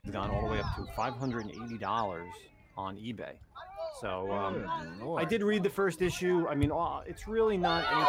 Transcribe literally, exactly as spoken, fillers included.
It's gone all the way up to five hundred eighty dollars on eBay. So um, I did read the first issue. I mean, it's really not anything